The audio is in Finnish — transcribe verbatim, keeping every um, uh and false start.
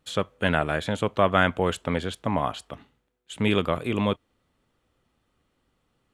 venäläisen sotaväen poistamisesta maasta. Smilga ilmoitti